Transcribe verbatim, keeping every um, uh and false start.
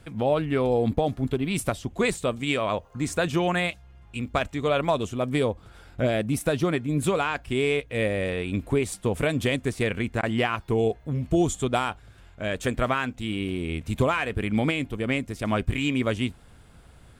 voglio un po' un punto di vista su questo avvio di stagione, in particolar modo sull'avvio eh, di stagione di Nzola, che eh, in questo frangente si è ritagliato un posto da eh, centravanti titolare per il momento. Ovviamente siamo ai primi vagi-